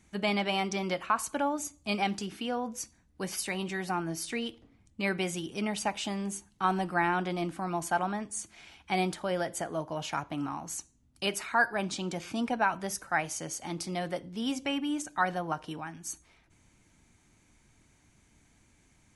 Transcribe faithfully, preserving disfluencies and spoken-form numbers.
They've been abandoned at hospitals, in empty fields, with strangers on the street, near busy intersections, on the ground in informal settlements, and in toilets at local shopping malls. It's heart-wrenching to think about this crisis and to know that these babies are the lucky ones.